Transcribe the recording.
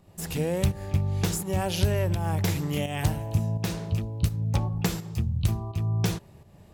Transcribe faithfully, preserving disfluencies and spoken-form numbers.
Снежинок нет.